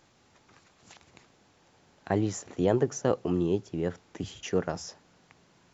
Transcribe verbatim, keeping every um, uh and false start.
алиса от яндекса умнее тебя в тысячу раз